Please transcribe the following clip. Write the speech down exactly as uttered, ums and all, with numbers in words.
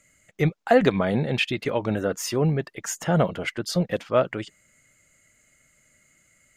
Im Allgemeinen entsteht die Organisation mit externer Unterstützung, etwa durch